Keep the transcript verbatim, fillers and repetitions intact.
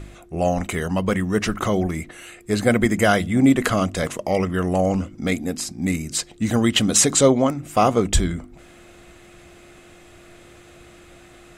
Lawn Care. My buddy Richard Coley is going to be the guy you need to contact for all of your lawn maintenance needs. You can reach him at six oh one, five oh two,